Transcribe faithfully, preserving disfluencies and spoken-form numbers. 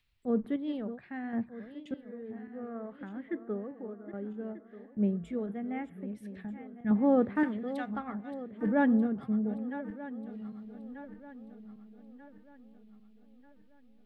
我最近有看，就是一个好像是德国的一个美剧，我在 Netflix 看，然后它名字叫道尔，我不知道你有没有听过。